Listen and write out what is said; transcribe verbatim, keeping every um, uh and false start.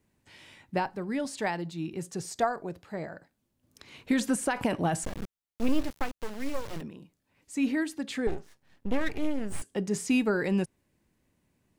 that the real strategy is to start with prayer. Here's the second lesson. We need to fight the real enemy. See, here's the truth. There is a deceiver in the